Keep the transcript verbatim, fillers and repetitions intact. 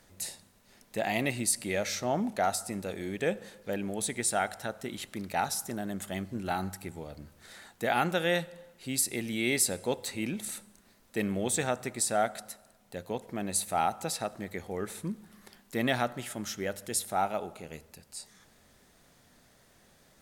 Der eine hieß Gershom, Gast in der Öde, weil Mose gesagt hatte, ich bin Gast in einem fremden Land geworden. Der andere hieß Eliezer, Gott hilf, denn Mose hatte gesagt, der Gott meines Vaters hat mir geholfen, denn er hat mich vom Schwert des Pharao gerettet.